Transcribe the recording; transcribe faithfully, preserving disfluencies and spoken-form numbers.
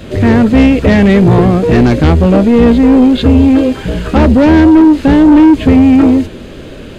Can't be any more. In a couple of years you'll see a brand new family tree.